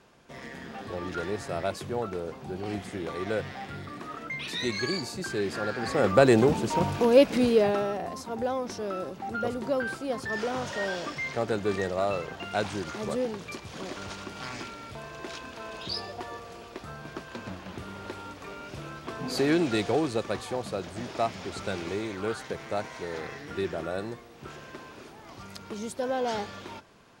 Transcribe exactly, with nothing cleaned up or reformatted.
On lui donnait sa ration de, de nourriture. Et le, ce qui est gris ici, on appelle ça un baleineau, c'est ça? Oui, puis euh, elle sera blanche. Euh, une beluga aussi, elle sera blanche. Euh... Quand elle deviendra euh, adulte. Adulte, ouais. C'est une des grosses attractions, ça, du parc Stanley, le spectacle des baleines. Et justement, la,